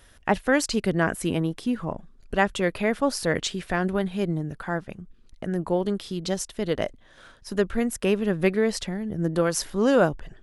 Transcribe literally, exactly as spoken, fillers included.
At first he could not see any keyhole, but after a careful search he found one hidden in the carving, and the golden key just fitted it. So the prince gave it a vigorous turn, and the doors flew open.